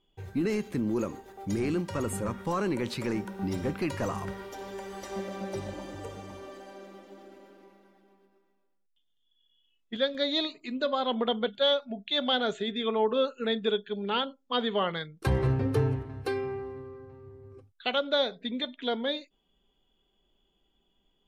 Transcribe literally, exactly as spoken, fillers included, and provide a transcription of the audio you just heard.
இணையத்தின் மூலம் மேலும் பல சிறப்பான நிகழ்ச்சிகளை நீங்கள் கேட்கலாம். இலங்கையில் இந்த வாரம் இடம்பெற்ற முக்கியமான செய்திகளோடு இணைந்திருக்கும் நான் மதிவாணன். கடந்த திங்கட்கிழமை